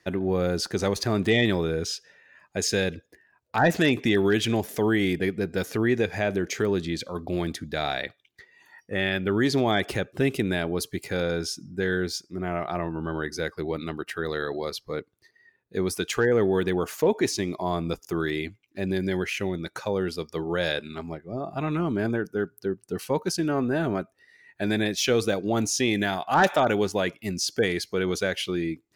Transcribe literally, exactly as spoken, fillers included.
was, because I was telling Daniel this, I said, I think the original three, the, the, the three that had their trilogies are going to die. And the reason why I kept thinking that was because there's, and I don't, I don't remember exactly what number trailer it was, but it was the trailer where they were focusing on the three, and then they were showing the colors of the red. And I'm like, well, I don't know, man. They're they're they're they're focusing on them. And then it shows that one scene. Now, I thought it was like in space, but it was actually